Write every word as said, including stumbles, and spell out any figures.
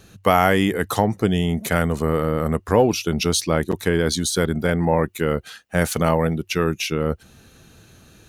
by accompanying kind of a, an approach than just like, okay, as you said in Denmark, uh, half an hour in the church, uh,